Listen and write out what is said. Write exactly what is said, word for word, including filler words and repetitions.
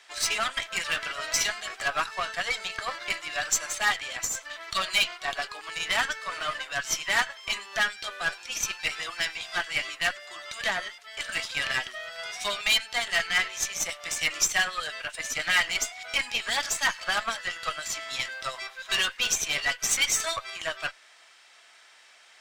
difusión y reproducción del trabajo académico en diversas áreas. Conecta a la comunidad con la universidad en tanto partícipes de una misma realidad cultural y regional. Fomenta el análisis especializado de profesionales en diversas ramas del conocimiento. Propicia el acceso y la participación